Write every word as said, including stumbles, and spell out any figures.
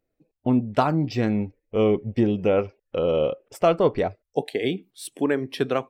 un dungeon uh, builder uh, Startopia. Ok, spune-mi ce dracu